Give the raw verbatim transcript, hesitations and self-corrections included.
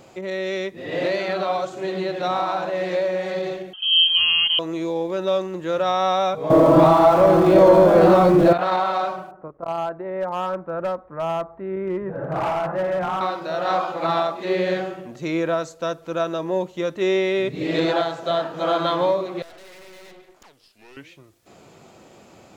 Deyadosmin Yadare Yovenang Jara Varang Yovenang Jara Tata Dehantara Prapti Tata Dehantara Prapti Dhirastatra Namohyate Dhirastatra Namohyate.